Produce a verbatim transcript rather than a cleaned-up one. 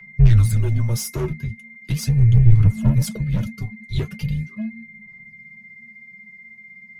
Menos de un año más tarde, el segundo libro fue descubierto y adquirido.